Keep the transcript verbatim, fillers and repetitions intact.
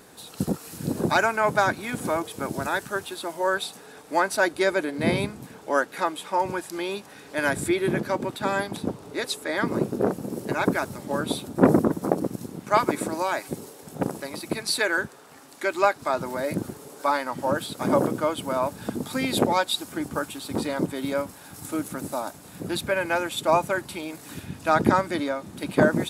I don't know about you folks, but when I purchase a horse, once I give it a name or it comes home with me and I feed it a couple times, it's family. And I've got the horse probably for life. Things to consider. Good luck, by the way, buying a horse. I hope it goes well. Please watch the pre-purchase exam video. Food for thought. This has been another stall thirteen dot com video. Take care of yourself.